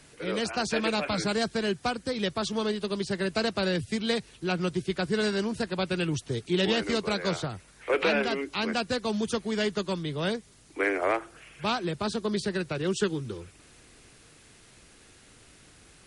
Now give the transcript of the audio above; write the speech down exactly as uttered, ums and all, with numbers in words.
Pero en esta semana pasaré a hacer el parte y le paso un momentito con mi secretaria para decirle las notificaciones de denuncia que va a tener usted. Y le voy bueno, a decir otra pues, cosa. Otra Anda, bueno. Ándate con mucho cuidadito conmigo, ¿eh? Venga, va. Va, le paso con mi secretaria, un segundo.